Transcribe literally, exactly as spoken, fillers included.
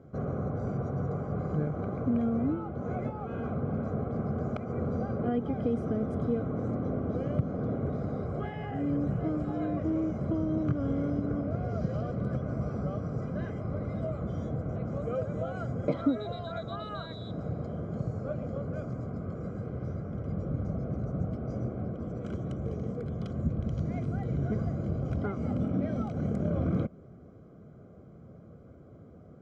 Yeah. No. I like your case though, it's cute.